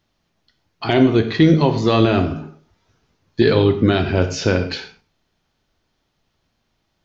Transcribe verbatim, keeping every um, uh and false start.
"I am the king of Salem," the old man had said.